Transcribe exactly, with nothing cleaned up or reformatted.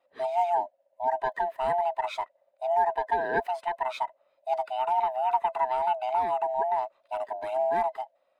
ஐயோ, ஒரு பக்கம் ஃபேமிலி ப்ரெஷர், இன்னொரு பக்கம் ஆஃபீஸ்ல ப்ரெஷர். இதுக்கு இடையில வீடு கட்டுற வேலை டிலே ஆயிடுமோன்னு எனக்கு பயமா இருக்கு.